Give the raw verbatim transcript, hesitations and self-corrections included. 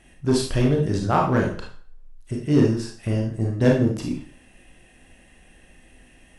This payment is not rent. It is an indemnity.